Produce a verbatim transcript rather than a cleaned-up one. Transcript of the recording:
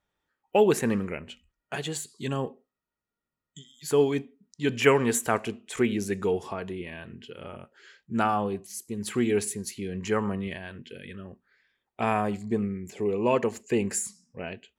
Always an immigrant. I just, you know, so it your journey started three years ago, Hadi, and uh, now it's been three years since you're in Germany, and uh, you know, uh, you've been through a lot of things, right?